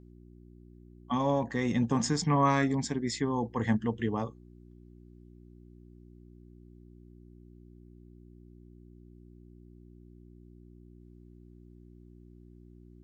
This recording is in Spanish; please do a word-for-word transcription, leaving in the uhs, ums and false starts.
Ah, okey, entonces, ¿no hay un servicio, por ejemplo, privado?